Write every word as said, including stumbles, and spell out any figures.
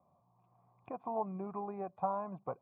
Gets a little noodly at times, but